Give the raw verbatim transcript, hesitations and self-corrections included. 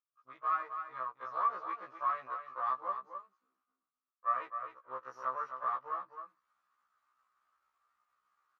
we buy, you know, as long as we can find the problem, right, what the seller's problem,